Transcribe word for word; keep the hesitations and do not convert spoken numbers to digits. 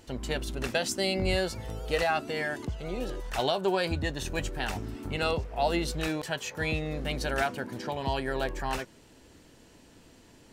Some tips, but the best thing is get out there and use it. I love the way he did the switch panel. You know, all these new touchscreen things that are out there controlling all your electronic.